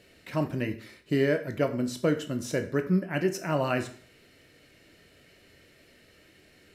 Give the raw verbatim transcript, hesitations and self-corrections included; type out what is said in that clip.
company. Here, a government spokesman said Britain and its allies